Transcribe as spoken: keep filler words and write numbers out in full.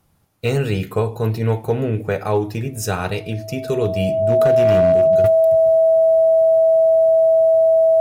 Enrico continuò comunque a utilizzare il titolo di duca di Limburg.